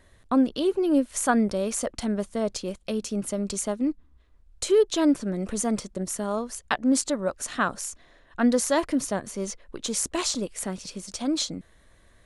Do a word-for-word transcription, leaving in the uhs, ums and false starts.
On the evening of Sunday, September thirtieth, eighteen seventy-seven, two gentlemen presented themselves at Mister Rooke's house, under circumstances which especially excited his attention.